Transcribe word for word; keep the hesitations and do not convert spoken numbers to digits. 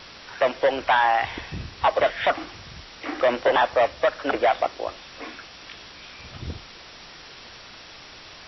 กำปงแต่อัปรักษกำปงแต่ประพฤติในยาปัจจุบัน